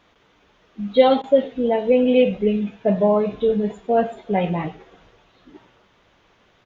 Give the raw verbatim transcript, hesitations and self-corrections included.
Joseph lovingly brings the boy to his first climax.